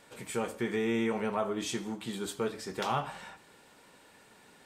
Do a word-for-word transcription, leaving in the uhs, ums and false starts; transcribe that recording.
Culture F P V, on viendra voler chez vous, Kill the Spot, et cetera.